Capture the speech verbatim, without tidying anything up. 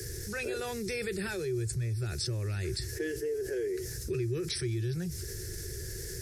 bring along David Howie with me, if that's all right. Who's David Howie? Well, he works for you, doesn't he?